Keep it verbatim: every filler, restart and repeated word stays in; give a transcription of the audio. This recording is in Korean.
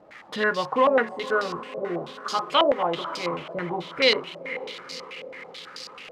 대박. 그러면 지금 뭐 가짜로 막 이렇게 그냥 높게